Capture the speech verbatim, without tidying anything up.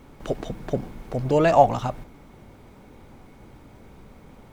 ผมผมผมผมโดนไล่ออกเหรอครับ